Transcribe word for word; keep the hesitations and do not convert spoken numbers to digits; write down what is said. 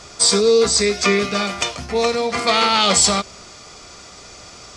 sucedida por um falso